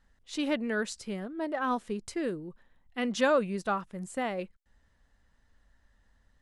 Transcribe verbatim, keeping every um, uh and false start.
She had nursed him and Alfie too, and Joe used often say,